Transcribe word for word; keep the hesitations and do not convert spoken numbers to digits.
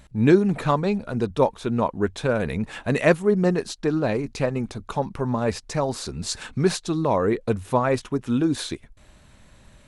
Noon coming and the doctor not returning, and every minute's delay tending to compromise Tellson's, Mister Lorry advised with Lucy.